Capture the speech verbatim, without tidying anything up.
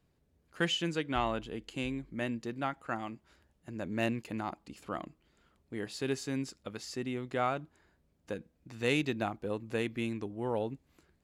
Christians acknowledge a king men did not crown and that men cannot dethrone. We are citizens of a city of God that they did not build, they being the world,